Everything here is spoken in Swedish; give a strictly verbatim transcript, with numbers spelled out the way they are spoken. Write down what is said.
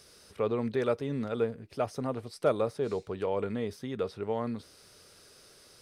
För hade de delat in, eller klassen hade fått ställa sig då på ja eller nej-sida, så det var en